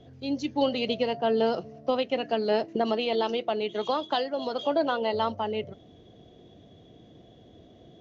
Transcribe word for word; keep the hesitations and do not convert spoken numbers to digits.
இஞ்சி பூண்டு இடிக்கிற கல்லு, துவைக்கிற கல்லு, இந்த மாதிரி எல்லாமே பண்ணிட்டு இருக்கோம். கல்வ முதற்கொண்டு நாங்க எல்லாம் பண்ணிட்டு இருக்கோம்.